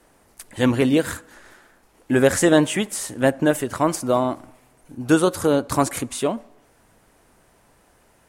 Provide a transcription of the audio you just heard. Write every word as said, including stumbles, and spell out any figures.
J'aimerais lire le verset vingt-huit, vingt-neuf et trente dans deux autres transcriptions.